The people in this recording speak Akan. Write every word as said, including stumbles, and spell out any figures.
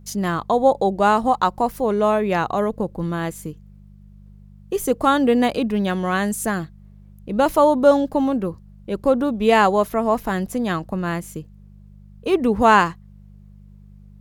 na owo Ogwaho akofo Loria oroko Kumasi. Isi kwando na idunyamransa, ibafa wo benkomudo, ekodu bia a wofra ho Fante Nyankomasi. Idu ho a